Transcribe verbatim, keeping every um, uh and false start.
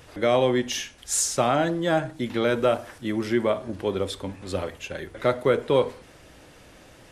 Galović sanja i gleda i uživa u podravskom zavičaju. Kako je to